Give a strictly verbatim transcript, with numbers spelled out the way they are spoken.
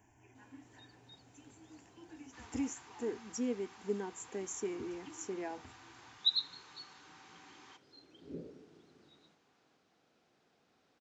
триста девять двенадцатая серия сериал